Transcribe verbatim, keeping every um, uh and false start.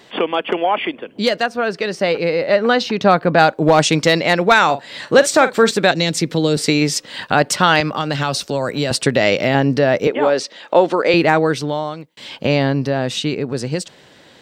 so much in Washington. Yeah, that's what I was going to say, unless you talk about Washington. And wow, let's talk first about Nancy Pelosi's uh, time on the House floor yesterday. And uh, it yeah. was over eight hours long, and uh, she it was a history.